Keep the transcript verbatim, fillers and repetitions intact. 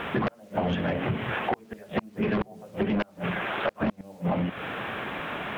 抜かないかもしれない。こういった野心的な方法的な作品を